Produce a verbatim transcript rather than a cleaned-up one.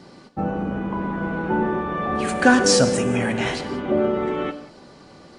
You've got something, Marinette.